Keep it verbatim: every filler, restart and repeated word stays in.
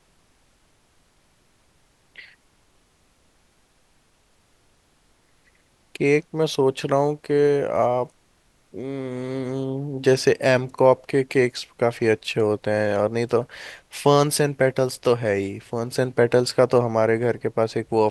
Cake मैं सोच रहा हूँ कि आप हम्म, जैसे एम कॉप के केक्स काफ़ी अच्छे होते हैं, और नहीं तो फर्न्स एंड पेटल्स तो है ही। फर्न्स एंड पेटल्स का तो हमारे घर के पास एक वो